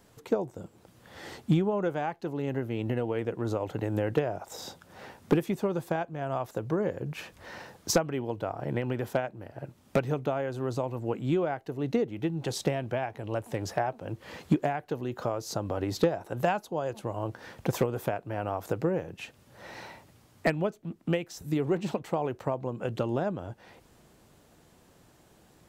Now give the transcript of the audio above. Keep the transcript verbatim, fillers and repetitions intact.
killed them. You won't have actively intervened in a way that resulted in their deaths. But if you throw the fat man off the bridge, somebody will die, namely the fat man, but he'll die as a result of what you actively did. You didn't just stand back and let things happen. You actively caused somebody's death. And that's why it's wrong to throw the fat man off the bridge. And what makes the original trolley problem a dilemma